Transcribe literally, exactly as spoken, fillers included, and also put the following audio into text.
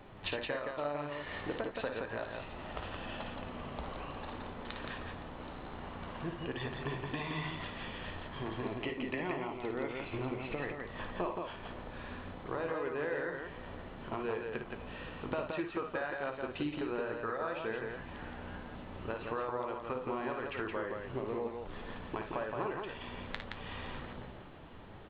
check out uh, the bedside it has. Getting down off the roof is another story. Oh, right over there, on the, the, about two foot back off the peak of the garage there, that's where I want to put my other turbine, my little, my five hundred.